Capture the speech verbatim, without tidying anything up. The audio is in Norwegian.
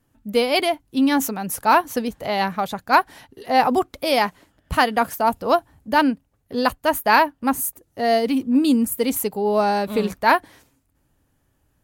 Det er det ingen som ønsker, så vidt jeg har sjekket. Eh, abort er per dags dato den letteste, mest, eh, minst risikofylte, mm.